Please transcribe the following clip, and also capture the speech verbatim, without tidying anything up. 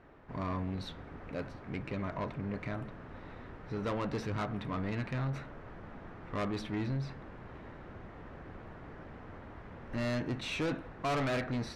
Um, let's make my alternate account, because I don't want this to happen to my main account for obvious reasons. And it should automatically install